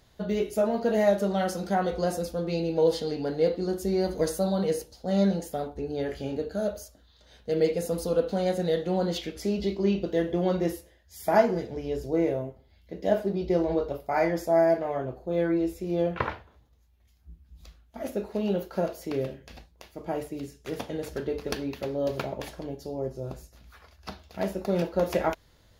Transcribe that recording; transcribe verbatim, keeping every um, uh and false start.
Big, someone could have had to learn some karmic lessons from being emotionally manipulative, or someone is planning something here, King of Cups. They're making some sort of plans and they're doing it strategically, but they're doing this silently as well. Could definitely be dealing with a fire sign or an Aquarius here. Why is the Queen of Cups here for Pisces in this predictive read for love about what's coming towards us? Why is the Queen of Cups here?